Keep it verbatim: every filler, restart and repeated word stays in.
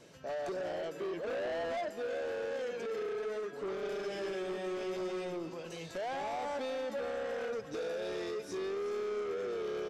Happy birthday, dear Queen. Happy birthday to you.